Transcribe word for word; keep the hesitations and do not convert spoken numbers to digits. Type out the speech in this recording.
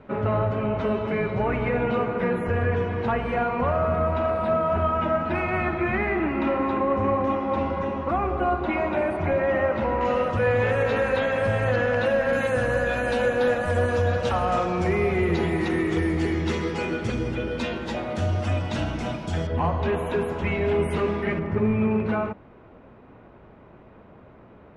Tanto que voy a enloquecer, hay amor divino, pronto tienes que volver a mí. A veces pienso que tú nunca